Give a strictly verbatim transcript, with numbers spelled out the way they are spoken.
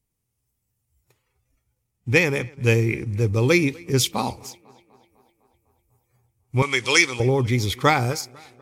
then it, the, the belief is false. When we believe in the Lord Jesus Christ,